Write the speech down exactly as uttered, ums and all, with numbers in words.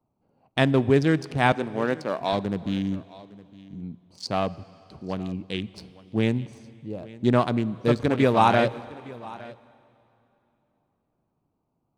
And the Wizards, Cavs, and Hornets are all going to be sub twenty-eight wins. Yeah. You know, I mean, there's going to be a lot of